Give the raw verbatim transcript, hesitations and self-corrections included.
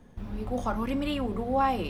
กูขอโทษที่ไม่ได้อยู่ด้วย